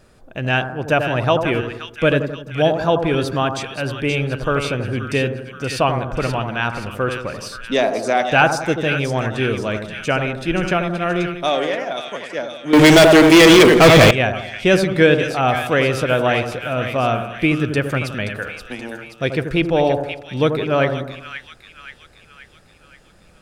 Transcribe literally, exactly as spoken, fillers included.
And that will definitely help you, but it won't help you as much as being the person who did the song that put him on the map in the first place. Yeah, exactly. That's the thing you want to do. Like Johnny, do you know Johnny Minardi? Oh, yeah, yeah, of course, yeah. We, we met through V A U. Okay, yeah. He has a good uh, phrase that I like of uh, be the difference maker. Like if people look at, like,